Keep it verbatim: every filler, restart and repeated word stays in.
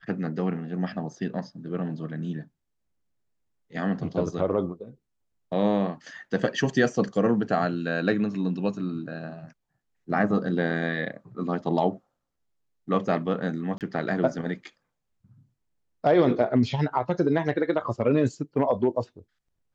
خدنا الدوري من غير ما احنا باصين اصلا، ده بيراميدز ولا نيله. يا عم انت انت بتهزر. بتهرج بجد. اه انت فا- شفت يا اسطى القرار بتاع ال- لجنه الانضباط ال- اللي عايزه اللي اللي هيطلعوه، اللي هو بتاع الب- الماتش بتاع الاهلي أ- والزمالك. ايوه انت مش احنا اعتقد ان احنا كده كده خسرانين الست نقط دول اصلا.